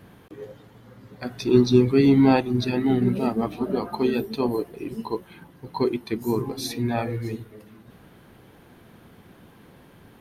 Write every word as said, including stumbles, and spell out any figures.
Ati “Ingengo y'imari njya numva bavuga ko yatowe ariko uko itegurwa sinabimenya.